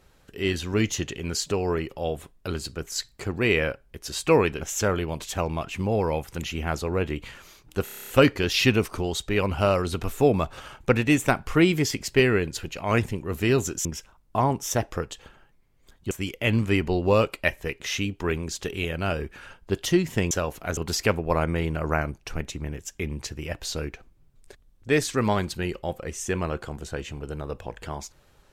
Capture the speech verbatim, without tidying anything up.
is rooted in the story of Elizabeth's career. It's a story that I necessarily want to tell much more of than she has already. The focus should, of course, be on her as a performer, but it is that previous experience which I think reveals that things aren't separate. The enviable work ethic she brings to E and O. The two things, as I'll discover what I mean around twenty minutes into the episode. This reminds me of a similar conversation with another podcast.